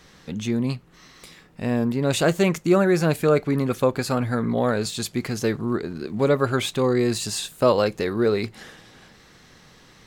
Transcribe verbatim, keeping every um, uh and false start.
Junie. And, you know, I think the only reason I feel like we need to focus on her more is just because they, whatever her story is, just felt like they really